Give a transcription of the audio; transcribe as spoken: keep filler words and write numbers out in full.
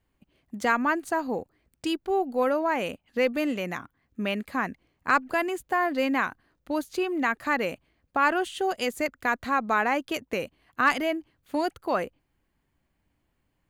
ᱡᱟᱢᱟᱱ ᱥᱟᱦᱚ ᱴᱤᱯᱩ ᱜᱚᱲᱚᱣᱟᱭᱮ ᱨᱮᱵᱮᱱ ᱞᱮᱱᱟ, ᱢᱮᱱᱠᱷᱟᱱ ᱟᱯᱷᱜᱟᱱᱤᱥᱛᱟᱱ ᱨᱮᱱᱟᱜ ᱯᱚᱪᱷᱤᱢ ᱱᱟᱠᱷᱟ ᱨᱮ ᱯᱟᱨᱚᱥᱥᱚ ᱮᱥᱮᱫ ᱠᱟᱛᱷᱟ ᱵᱟᱰᱟᱭ ᱠᱮᱫ ᱛᱮ ᱟᱡ ᱨᱮᱱ ᱯᱷᱟᱹᱫᱽ ᱠᱚᱭ